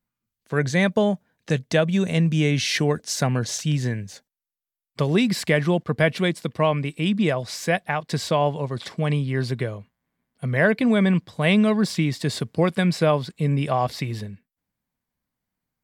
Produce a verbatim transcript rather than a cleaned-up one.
For example, the W N B A's short summer seasons. The league's schedule perpetuates the problem the A B L set out to solve over twenty years ago: American women playing overseas to support themselves in the off-season.